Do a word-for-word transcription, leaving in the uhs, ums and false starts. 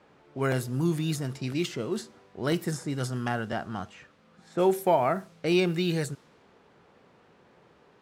Whereas movies and T V shows, latency doesn't matter that much. So far, A M D has